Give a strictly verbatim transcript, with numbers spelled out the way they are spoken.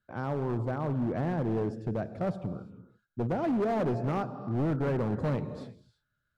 our value add is to that customer. The value add is not we're great on claims.